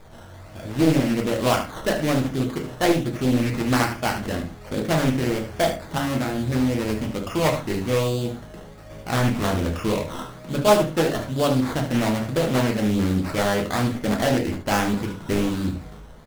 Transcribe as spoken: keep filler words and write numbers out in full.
uh, warming a bit. Right, step one is to stay between a little math factor. So coming to the effect paradigm here, we're looking for cross dissolve and drag it across. The by default that's one second long, it's a bit longer than you need, so I'm just going to edit this down to be